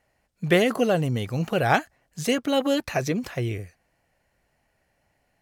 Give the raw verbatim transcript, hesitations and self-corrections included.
बे गलानि मैगंफोरा जेब्लाबो थाजिम थायो।